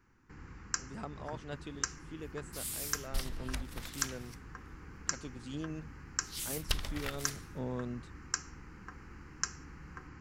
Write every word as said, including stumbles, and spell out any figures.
Wir haben auch natürlich viele Gäste eingeladen, um die verschiedenen Kategorien einzuführen und